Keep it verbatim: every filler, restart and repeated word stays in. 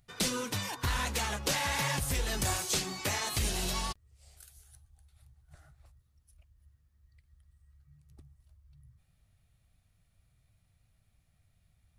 Dude, I got a bad feeling about you, bad feeling.